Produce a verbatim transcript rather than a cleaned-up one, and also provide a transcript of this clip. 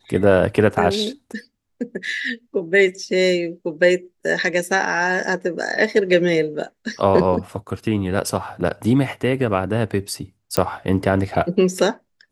كده كده اتعشت. كوباية شاي وكوباية حاجة ساقعة هتبقى آخر جمال بقى. اه اه فكرتيني، لا صح، لا دي محتاجة بعدها بيبسي، صح انت عندك حق. صح؟